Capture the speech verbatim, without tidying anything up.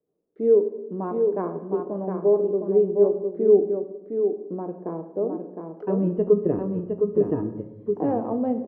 più marcati, con un bordo grigio più, più marcato. Aumenta contrasto, aumenta contrastante. Allora, aumenta